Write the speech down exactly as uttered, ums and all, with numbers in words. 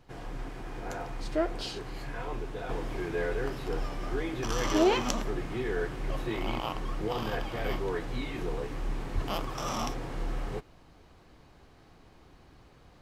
Wow. Stretch. Just pounded that one through there. There's the greens and regulations for the year. You can see he won that category easily.